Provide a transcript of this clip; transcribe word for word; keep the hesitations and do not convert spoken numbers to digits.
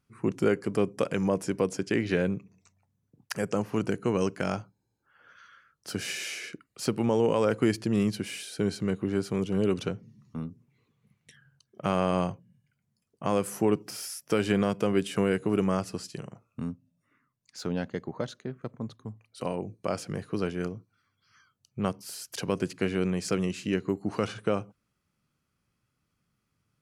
furt jako to, ta emancipace těch žen je tam furt jako velká, což se pomalu, ale jako jistě mění, což si myslím, jako, že je samozřejmě dobře. Hmm. A, ale furt ta žena tam většinou je jako v domácnosti. No. Hmm. Jsou nějaké kuchařky v Japonsku? Jsou, já jsem jako zažil. Nad třeba teďka, že nejslavnější jako kuchařka